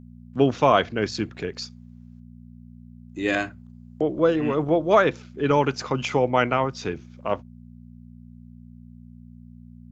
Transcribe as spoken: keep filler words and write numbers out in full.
Rule five: no super kicks. Yeah. What, wait, mm. what, what if, in order to control my narrative, I've